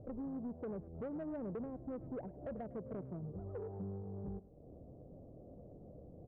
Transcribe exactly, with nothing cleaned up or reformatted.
První více než půl milionu domácností až o dvacet procent.